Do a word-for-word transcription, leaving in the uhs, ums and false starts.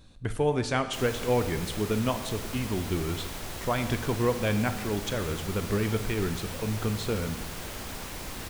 Before this outstretched audience were the knots of evildoers, trying to cover up their natural terrors with a brave appearance of unconcern.